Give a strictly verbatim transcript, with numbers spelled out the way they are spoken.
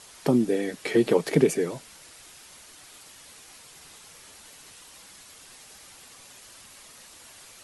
던데 계획이 어떻게 되세요?